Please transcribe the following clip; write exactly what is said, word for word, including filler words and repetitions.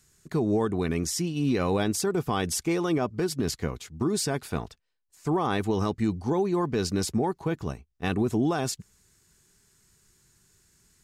Award-winning C E O and certified scaling-up business coach Bruce Eckfeldt, Thrive will help you grow your business more quickly and with less